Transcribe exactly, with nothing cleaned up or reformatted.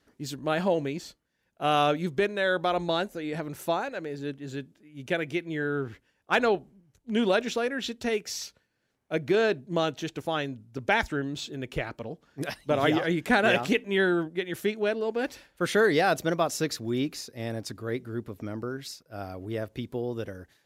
These are my homies. Uh, you've been there about a month. Are you having fun? I mean, is it is it you kind of getting your? I know new legislators. It takes a good month just to find the bathrooms in the Capitol. But are yeah. you are you kind of yeah. getting your getting your feet wet a little bit? For sure. Yeah, it's been about six weeks, and it's a great group of members. Uh, we have people that are